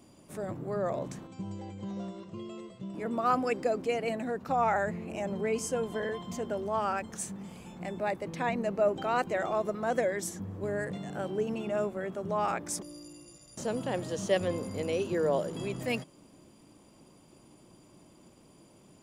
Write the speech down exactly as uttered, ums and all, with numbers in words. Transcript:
different world. Your mom would go get in her car and race over to the locks, and by the time the boat got there, all the mothers were uh, leaning over the locks. Sometimes the seven and eight-year-old, we'd think